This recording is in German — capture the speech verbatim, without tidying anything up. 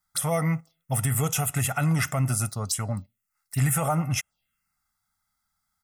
Volkswagen auf die wirtschaftlich angespannte Situation. Die Lieferanten